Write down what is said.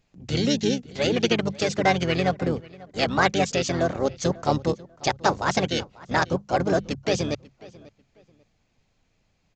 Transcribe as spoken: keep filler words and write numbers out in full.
ఢిల్లీకి రైలు ticket book చేసుకోవడానికి వెళ్ళినప్పుడు ఎంఆర్టీఎస్ స్టేషన్లో రొచ్చు కంపు చెత్త వాసనకి నాకు కడుపులో తిప్పేసింది.